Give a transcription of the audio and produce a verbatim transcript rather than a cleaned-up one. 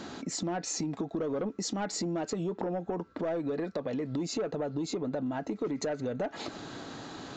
Smart Simco कुरा गरौँ। Smart सिममा चाहिँ यो प्रोमो कोड प्रयोग गरेर तपाईले दुई सय अथवा दुई सय भन्दा माथिको रिचार्ज गर्दा